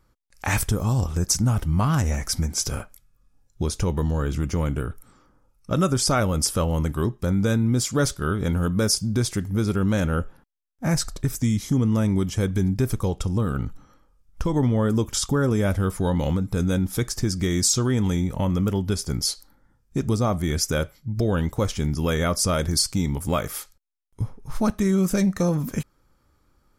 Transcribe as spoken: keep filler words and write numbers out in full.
"After all, it's not my Axminster," was Tobermory's rejoinder. Another silence fell on the group, and then Miss Resker, in her best district visitor manner, asked if the human language had been difficult to learn. Tobermory looked squarely at her for a moment, and then fixed his gaze serenely on the middle distance. It was obvious that boring questions lay outside his scheme of life. "What do you think of